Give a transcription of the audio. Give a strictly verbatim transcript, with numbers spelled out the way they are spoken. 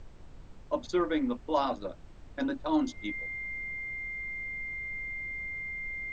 observing the plaza and the townspeople.